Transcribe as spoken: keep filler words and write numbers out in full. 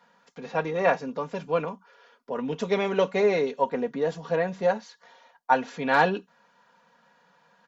expresar ideas. Entonces, bueno, por mucho que me bloquee o que le pida sugerencias, al final